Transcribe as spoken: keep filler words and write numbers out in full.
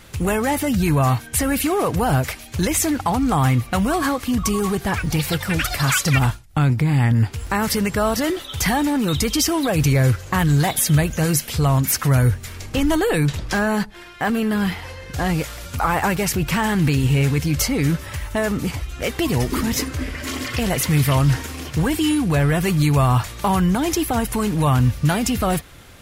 wherever you are. So if you're at work, listen online and we'll help you deal with that difficult customer again. Out in the garden, turn on your digital radio and let's make those plants grow. In the loo, uh, I mean, uh, I, I, I guess we can be here with you too. Um, a bit awkward. Here, let's move on. With you wherever you are on ninety-five point one, ninety-five